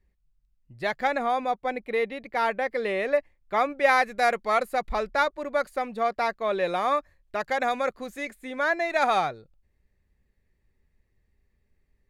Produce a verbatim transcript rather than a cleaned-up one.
जखन हम अपन क्रेडिट कार्डक लेल कम ब्याज दर पर सफलतापूर्वक समझौता कऽ लेलहुँ तखन हमर खुसीक सीमा नहि रहल।